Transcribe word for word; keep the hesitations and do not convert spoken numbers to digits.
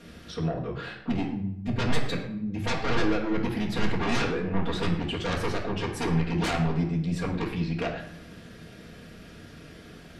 questo modo. Quindi ti permette, di fatto la, la, la definizione che poi è molto semplice, cioè la stessa concezione che diamo di, di, di salute fisica